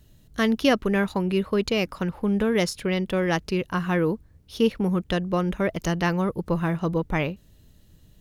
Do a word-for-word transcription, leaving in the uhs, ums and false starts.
আনকি আপোনাৰ সঙ্গীৰ সৈতে এখন সুন্দৰ ৰেষ্টুৰেণ্টৰ ৰাতিৰ আহাৰো শেষ মুহূৰ্তত বন্ধৰ এটা ডাঙৰ উপহাৰ হ'ব পাৰে।